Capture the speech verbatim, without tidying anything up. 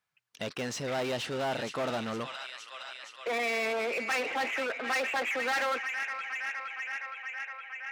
E quen se vai axudar, recórdanolo. Eh, vais, a, vais a axudar os...